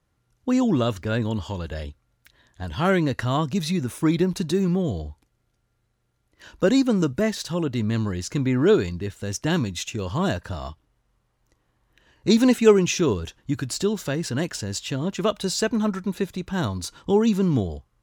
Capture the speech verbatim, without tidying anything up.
We all love going on holiday, and hiring a car gives you the freedom to do more. But even the best holiday memories can be ruined if there's damage to your hire car. Even if you're insured, you could still face an excess charge of up to seven hundred and fifty pounds or even more.